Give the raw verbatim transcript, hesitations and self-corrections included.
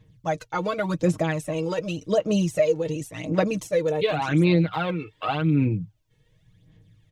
Like, I wonder what this guy is saying. Let me let me say what he's saying. Let me say what I yeah, think. Yeah, I mean, saying. I'm I'm